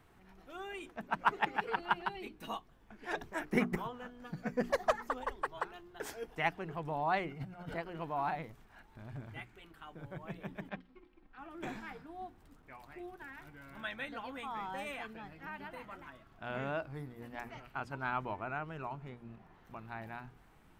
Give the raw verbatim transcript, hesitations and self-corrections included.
เฮ้ยติ๊กต๊อกติ๊กมองนั่นนะสวยมองนั่นนะแจ็คเป็นคาวบอยแจ็คเป็นคาวบอยแจ็คเป็นคาวบอยเอาเราเหลือถ่ายรูปคู่นะทำไมไม่ร้องเพลงเต้เต้บอลไทยเออเฮ้ยนี่ยังไงอาชนาบอกแล้วนะไม่ร้องเพลงบอลไทยนะ